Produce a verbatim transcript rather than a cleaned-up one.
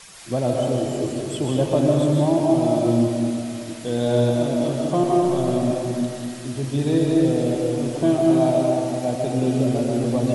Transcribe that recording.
Voilà, sur, sur l'épanouissement, euh, euh, un frein, euh, je dirais, euh, un frein à la, à la technologie, à la